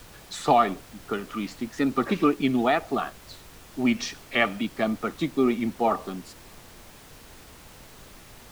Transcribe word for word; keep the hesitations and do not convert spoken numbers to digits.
soil characteristics, in particular in wetlands, which have become particularly important